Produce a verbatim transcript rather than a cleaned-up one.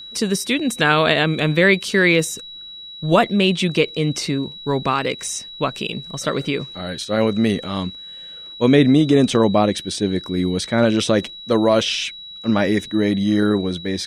To the students now, I'm, I'm very curious, what made you get into robotics, Joaquin? I'll start with you. All right, starting with me. Um, what made me get into robotics specifically was kind of just like the rush in my eighth grade year was basically